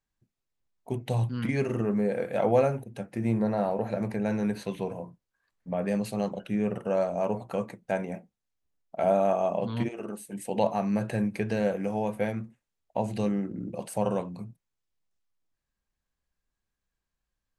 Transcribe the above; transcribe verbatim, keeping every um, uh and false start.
كنت امم. هطير م- اولا كنت هبتدي ان انا اروح الاماكن اللي انا نفسي ازورها. بعدها مثلا اطير آه، اروح كواكب تانية. آه، اه. اطير في الفضاء عامة كده اللي هو فاهم. افضل اتفرج.